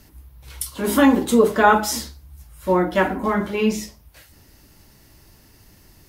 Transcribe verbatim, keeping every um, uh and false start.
So we find the Two of Cups for Capricorn, please.